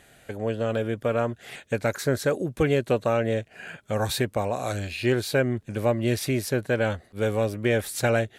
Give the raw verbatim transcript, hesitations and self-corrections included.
Tak možná nevypadám, tak jsem se úplně totálně rozsypal a žil jsem dva měsíce teda ve vazbě v cele